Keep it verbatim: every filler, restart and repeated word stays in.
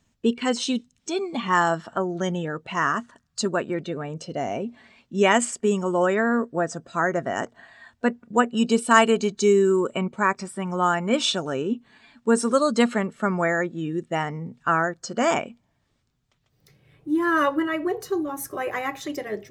because you didn't have a linear path to what you're doing today. Yes, being a lawyer was a part of it, but what you decided to do in practicing law initially was a little different from where you then are today. Yeah, when I went to law school, I, I actually did a